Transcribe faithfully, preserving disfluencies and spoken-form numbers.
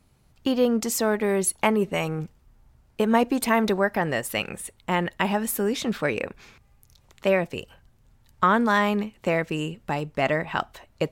eating disorders, anything, it might be time to work on those things. And I have a solution for you. Therapy. Online therapy by BetterHelp. It's